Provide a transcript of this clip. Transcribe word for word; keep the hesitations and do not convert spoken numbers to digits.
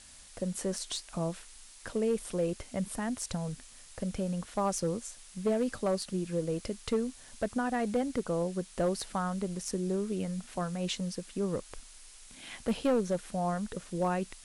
consists of clay slate and sandstone containing fossils very closely related to but not identical with those found in the Silurian formations of Europe. The hills are formed of white